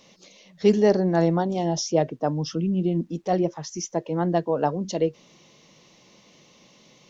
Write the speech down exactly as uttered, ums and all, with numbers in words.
Hitlerren Alemania naziak eta Mussoliniren Italia faxistak emandako laguntzarekin,